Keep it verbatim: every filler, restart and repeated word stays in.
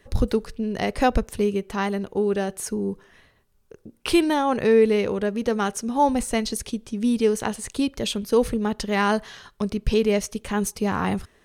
Produkten, äh, Körperpflegeteilen oder zu Kinder und Öle oder wieder mal zum Home Essentials Kit, die Videos. Also es gibt ja schon so viel Material und die P D Fs, die kannst du ja einfach